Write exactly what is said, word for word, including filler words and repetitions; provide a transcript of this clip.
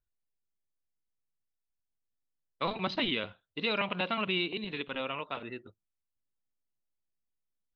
Oh, masa iya? Jadi orang pendatang lebih ini daripada orang lokal di situ.